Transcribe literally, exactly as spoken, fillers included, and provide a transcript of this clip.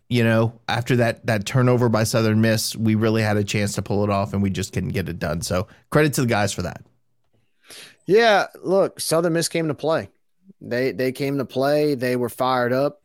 You know, after that that turnover by Southern Miss, we really had a chance to pull it off, and we just couldn't get it done. So credit to the guys for that. Yeah, look, Southern Miss came to play. They they came to play. They were fired up.